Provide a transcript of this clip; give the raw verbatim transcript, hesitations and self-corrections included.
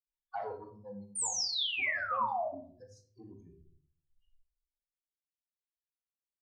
aérodynamiquement pour atteindre des vitesses élevées.